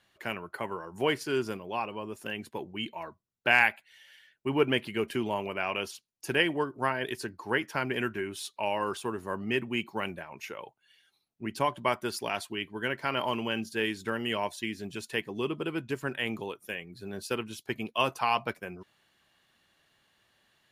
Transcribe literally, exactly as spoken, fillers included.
kind of recover our voices and a lot of other things, but we are back. We wouldn't make you go too long without us. Today, we're Ryan, it's a great time to introduce our sort of our midweek rundown show. We talked about this last week. We're going to kind of on Wednesdays during the off season, just take a little bit of a different angle at things. And instead of just picking a topic, then